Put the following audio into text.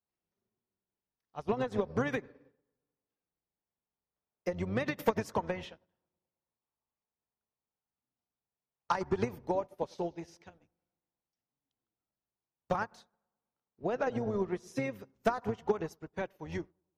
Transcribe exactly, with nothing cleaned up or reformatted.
As long as you are breathing and you made it for this convention, I believe God foresaw this coming. But whether you will receive that which God has prepared for you